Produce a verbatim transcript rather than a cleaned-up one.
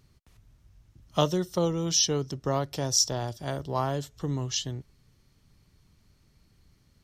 Other photos showed the broadcast staff at live promotion.